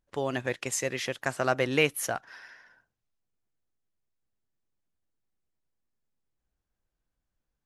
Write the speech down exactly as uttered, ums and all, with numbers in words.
Giappone perché si è ricercata la bellezza.